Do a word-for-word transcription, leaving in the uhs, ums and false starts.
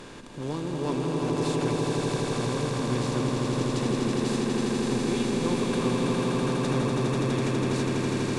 One woman had the strength, power, wisdom, and tenderness to grieve and overcome terrible conditions.